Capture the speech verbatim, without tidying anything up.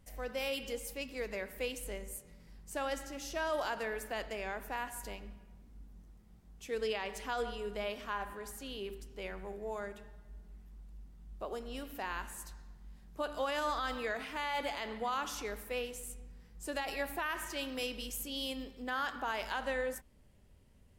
for they disfigure their faces, so as to show others that they are fasting. Truly, I tell you, they have received their reward. But when you fast, put oil on your head and wash your face, so that your fasting may be seen not by others,